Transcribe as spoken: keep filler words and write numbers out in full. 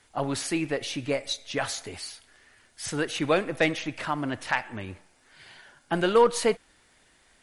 I will see that she gets justice so that she won't eventually come and attack me. And the Lord said,